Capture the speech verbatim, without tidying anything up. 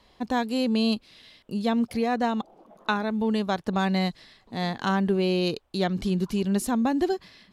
කතාගේ මේ යම් ක්‍රියාදාම ආරම්භ වුණේ වර්තමාන ආණ්ඩුවේ යම් තීන්දුව తీරන සම්බන්ධව